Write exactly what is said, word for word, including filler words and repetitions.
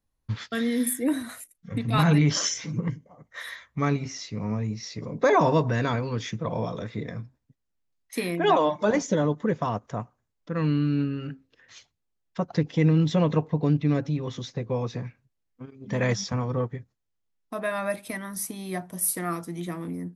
Buonissimo. Mi pare. Malissimo, malissimo, malissimo. Però vabbè, no, uno ci prova alla fine. Sì, dai. Però palestra l'ho pure fatta. Però mm, il fatto è che non sono troppo continuativo su ste cose. Non mi Mm. interessano proprio. Vabbè, ma perché non si è appassionato, diciamo.